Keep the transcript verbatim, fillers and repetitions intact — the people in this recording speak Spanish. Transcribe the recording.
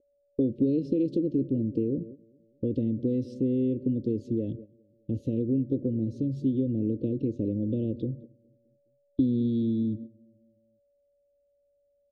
O puede ser esto que te planteo, o también puede ser, como te decía, hacer algo un poco más sencillo, más local, que sale más barato. Y